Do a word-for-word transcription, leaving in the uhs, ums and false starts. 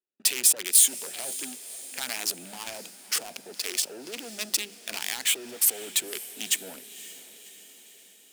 tastes like it's super healthy, kind of has a mild tropical taste, a little minty, and I actually look forward to it each morning.